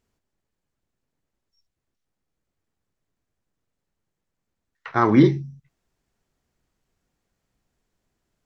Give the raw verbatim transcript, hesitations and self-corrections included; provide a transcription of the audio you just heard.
Ah oui?